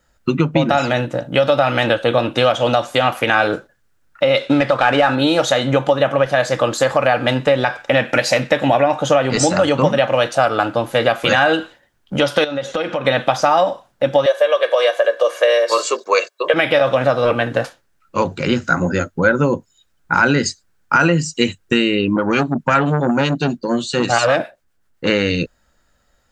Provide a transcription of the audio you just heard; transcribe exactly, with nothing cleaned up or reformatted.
¿Tú qué opinas? Totalmente, yo totalmente estoy contigo. La segunda opción al final eh, me tocaría a mí, o sea, yo podría aprovechar ese consejo realmente en, la- en el presente, como hablamos que solo hay un mundo, yo Exacto. podría aprovecharla. Entonces, ya al Pues, final, yo estoy donde estoy porque en el pasado he podido hacer lo que podía hacer. por Entonces, supuesto. yo me quedo con esa totalmente. Ok, estamos de acuerdo. Alex, Alex, este, me voy a ocupar un momento, entonces, ¿Vale? eh,